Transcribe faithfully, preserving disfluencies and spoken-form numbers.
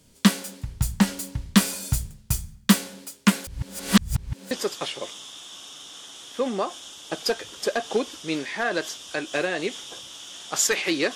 ستة أشهر. ثم التأكد من حالة الأرانب الصحية